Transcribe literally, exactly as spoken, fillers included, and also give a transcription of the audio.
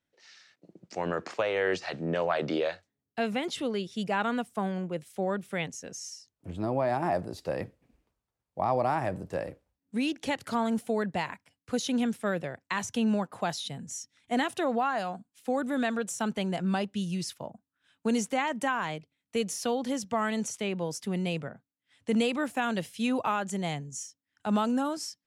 Former players had no idea. Eventually, he got on the phone with Ford Francis. There's no way I have this tape. Why would I have the tape? Reed kept calling Ford back, pushing him further, asking more questions. And after a while, Ford remembered something that might be useful. When his dad died, they'd sold his barn and stables to a neighbor. The neighbor found a few odds and ends. Among those,